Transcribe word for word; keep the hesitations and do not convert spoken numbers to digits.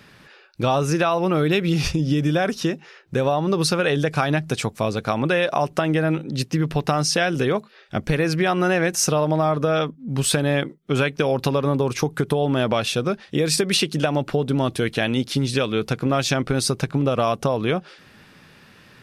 Gazi ile Alban'ı öyle bir yediler ki devamında bu sefer elde kaynak da çok fazla kalmadı. E, alttan gelen ciddi bir potansiyel de yok. Yani Perez bir yandan evet sıralamalarda bu sene özellikle ortalarına doğru çok kötü olmaya başladı. Yarışta bir şekilde ama podyuma atıyor kendini, ikinciliği alıyor. Takımlar şampiyonası takımı da rahata alıyor.